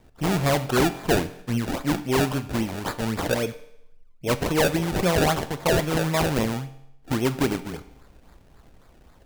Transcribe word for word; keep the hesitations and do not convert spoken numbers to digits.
He had great faith in the sweet words of Jesus when he said, "Whatsoever you shall ask the Father in my name, he will give it you."